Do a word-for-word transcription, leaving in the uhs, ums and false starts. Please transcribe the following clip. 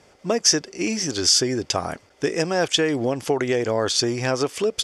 makes it easy to see the time. The M F J one forty-eight R C has a flip